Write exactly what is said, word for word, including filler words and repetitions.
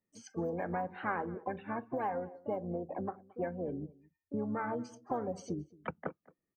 Disgwyl y mae'r rhai yn rhagweld defnydd y mapio hyn yw maes polisi.